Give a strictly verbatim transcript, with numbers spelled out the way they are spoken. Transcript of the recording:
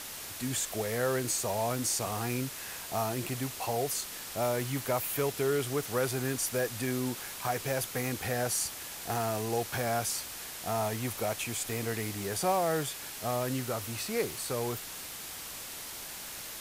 do square and saw and sine, uh, and can do pulse. Uh, you've got filters with resonance that do high pass, band pass, uh, low pass. Uh, you've got your standard A D S Rs, uh, and you've got V C As. So if